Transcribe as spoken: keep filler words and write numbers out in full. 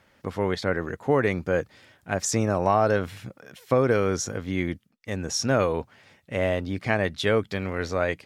before we started recording, but I've seen a lot of photos of you in the snow, and you kind of joked and was like,